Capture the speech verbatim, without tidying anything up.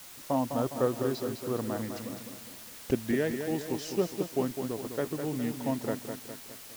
found no progress and poor management. The D A calls for swift appointment of a capable new contractor